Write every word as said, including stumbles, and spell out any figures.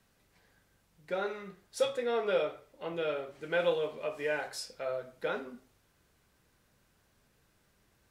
Gun, something on the on the, the metal of, of the axe. Uh, gun?